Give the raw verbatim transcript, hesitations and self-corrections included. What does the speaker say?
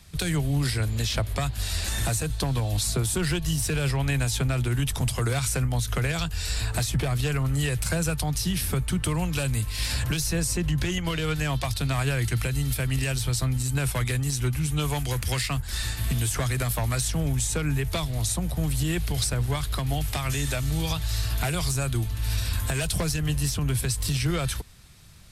Fauteuil rouge n'échappe pas à cette tendance. Ce jeudi, c'est la journée nationale de lutte contre le harcèlement scolaire. À Supervielle, on y est très attentif tout au long de l'année. Le C S C du Pays Moléonais, en partenariat avec le planning familial soixante-dix-neuf, organise le douze novembre prochain une soirée d'information où seuls les parents sont conviés pour savoir comment parler d'amour à leurs ados. La troisième édition de Festigeux a